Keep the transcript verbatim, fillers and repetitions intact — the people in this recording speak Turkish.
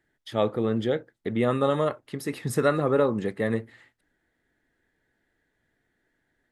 Çalkalanacak. E bir yandan ama kimse kimseden de haber almayacak. Yani